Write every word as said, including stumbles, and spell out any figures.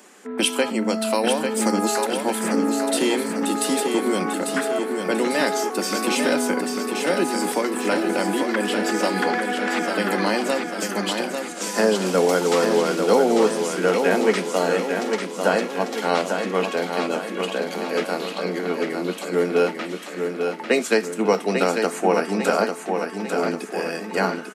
Wir sprechen über Trauer, Verlust und Hoffnung, Themen, die tief berühren können. Wenn du merkst, dass es dir schwerfällt, höre diese Folge vielleicht mit einem lieben Menschen zusammen. Denn gemeinsam ist man stark. Hello, hello, hello, hello. Es ist wieder Sternwege-Zeit. Dein Podcast über Sternkinder, über Sternkinder-Eltern, Angehörige, Mitfühlende, Mitfühlende. Links, rechts, drüber, drunter, davor, dahinter, davor, dahinter. Und, äh, ja,